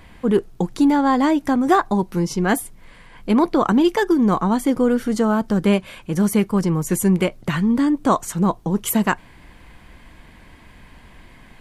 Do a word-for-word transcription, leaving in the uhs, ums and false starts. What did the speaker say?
沖縄ライカムがオープンします。元アメリカ軍の合わせゴルフ場跡で造成工事も進んで、だんだんとその大きさが